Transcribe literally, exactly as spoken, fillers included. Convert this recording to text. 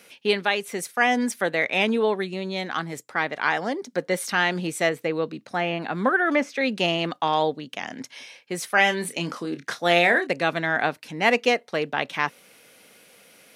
He invites his friends for their annual reunion on his private island, but this time he says they will be playing a murder mystery game all weekend. His friends include Claire, the governor of Connecticut, played by Kath.